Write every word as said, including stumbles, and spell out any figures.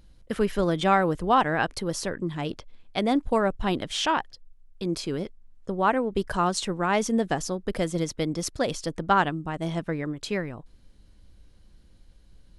If we fill a jar with water up to a certain height and then pour a pint of shot into it, the water will be caused to rise in the vessel because it has been displaced at the bottom by the heavier material.